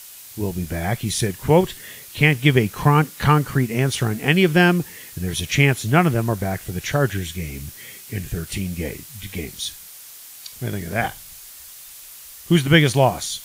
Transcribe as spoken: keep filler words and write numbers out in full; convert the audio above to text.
will be back. He said, quote, can't give a con- concrete answer on any of them, and there's a chance none of them are back for the Chargers game in thirteen ga- games. What do you think of that? Who's the biggest loss?